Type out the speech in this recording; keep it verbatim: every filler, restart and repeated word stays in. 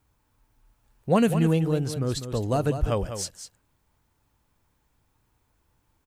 One of New England's most beloved poets.